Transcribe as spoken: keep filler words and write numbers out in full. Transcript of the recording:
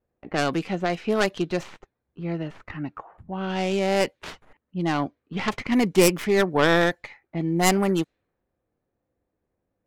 though, because I feel like you just, you're this kind of quiet, you know, you have to kind of dig for your work. And then when you